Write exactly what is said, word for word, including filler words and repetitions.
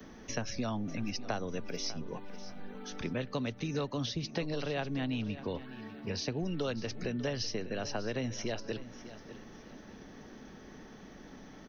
en estado depresivo. Su primer cometido consiste en el rearme anímico y el segundo en desprenderse de las adherencias del